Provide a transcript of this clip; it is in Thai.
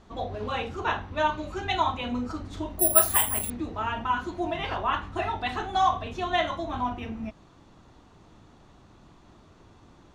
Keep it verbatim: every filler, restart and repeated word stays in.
บอกไว้เว้ยคือแบบเวลากูขึ้นไปนอนเตียงมึงคือชุดกูก็ใส่ใส่ชุดอยู่บ้านป่ะคือกูไม่ได้แบบว่าเฮ้ยออกไปข้างนอกไปเที่ยวเล่นแล้วกูมานอนเตียงมึงไง